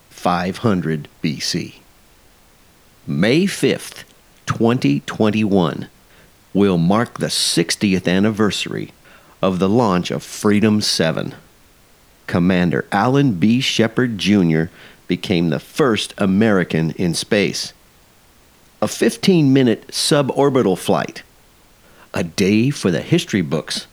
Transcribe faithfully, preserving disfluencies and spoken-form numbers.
five hundred B C. May fifth, twenty twenty-one will mark the sixtieth anniversary of the launch of Freedom seven. Commander Alan B. Shepard Junior became the first American in space. A fifteen-minute suborbital flight. A day for the history books.